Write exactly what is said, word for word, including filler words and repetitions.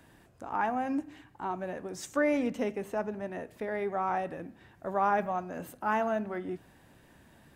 the island, um, and it was free. You take a seven minute ferry ride and arrive on this island where you